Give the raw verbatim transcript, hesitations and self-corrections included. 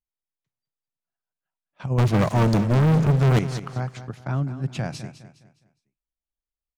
However, on the morning of the race, cracks were found in the chassis.